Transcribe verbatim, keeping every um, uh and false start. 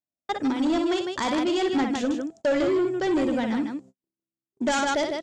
மணியம்மை அறிவியல் மற்றும் தொழில்நுட்ப நிறுவனம், டாக்டர்